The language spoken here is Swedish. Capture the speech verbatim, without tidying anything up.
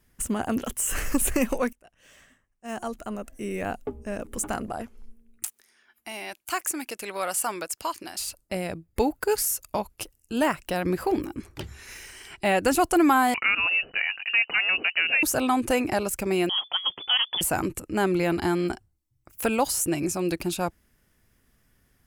som har ändrats sen jag åkte. Allt annat är på standby. Eh, tack så mycket till våra samarbetspartners eh, Bokus och Läkarmissionen. Eh, den tjugoåttonde maj eller någonting, eller så kan man ge en present, nämligen en förlossning som du kan köpa